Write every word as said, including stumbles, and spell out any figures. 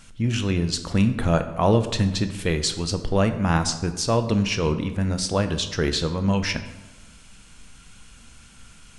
Usually his clean-cut, olive-tinted face was a polite mask that seldom showed even the slightest trace of emotion.